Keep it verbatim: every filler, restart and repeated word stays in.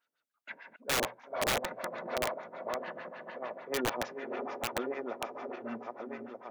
آه. إيه اللي حصل؟ إيه اللي حصل؟ إيه اللي حصل؟ إيه اللي حصل؟